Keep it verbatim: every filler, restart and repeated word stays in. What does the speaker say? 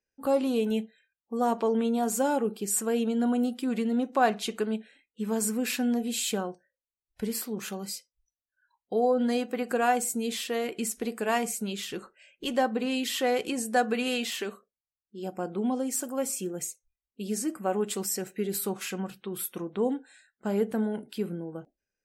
колени, лапал меня за руки своими наманикюренными пальчиками и возвышенно вещал. Прислушалась. «О, наипрекраснейшая из прекраснейших и добрейшая из добрейших!» Я подумала и согласилась. Язык ворочался в пересохшем рту с трудом, поэтому кивнула.